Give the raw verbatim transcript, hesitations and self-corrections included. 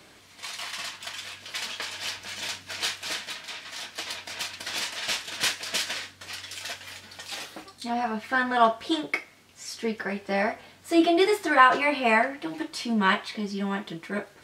Now I have a fun little pink streak right there. So you can do this throughout your hair. Don't put too much because you don't want it to drip